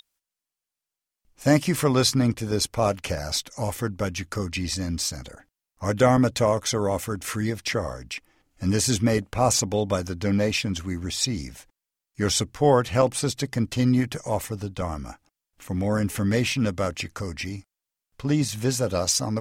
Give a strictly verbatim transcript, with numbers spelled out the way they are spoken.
Thank you for listening to this podcast offered by Jikoji Zen Center. Our Dharma talks are offered free of charge, and this is made possible by the donations we receive. Your support helps us to continue to offer the Dharma. For more information about Jikoji, please visit us on the